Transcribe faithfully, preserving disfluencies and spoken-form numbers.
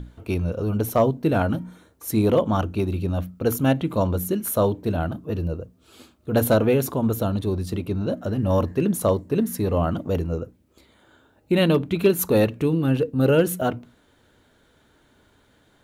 ചെയ്യുന്നത്. അതുകൊണ്ട് സൗത്തിലാണ് zero mark ചെയ്തിരിക്കുന്നത്. പ്രിസ്മാറ്റിക് കോമ്പസിൽ സൗത്തിലാണ് വരുന്നത്. ഇവിടെ സർവേയേഴ്സ് കോമ്പസ് ആണ് ചോദിച്ചിരിക്കുന്നത്. അത് നോർത്തിലും സൗത്തിലും സീറോ ആണ് വരുന്നത്. In an optical square two mirrors R